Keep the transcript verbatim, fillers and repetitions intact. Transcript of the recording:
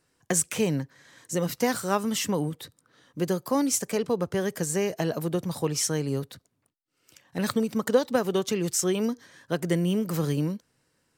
אז כן, זה מפתח רב משמעות, ודרכו נסתכל פה בפרק הזה על עבודות מחול ישראליות. אנחנו מתמקדות בעבודות של יוצרים, רקדנים, גברים,